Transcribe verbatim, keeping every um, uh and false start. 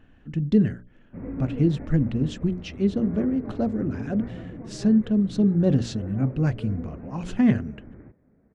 to dinner, but his prentice, which is a very clever lad, sent him some medicine in a blacking bottle, offhand.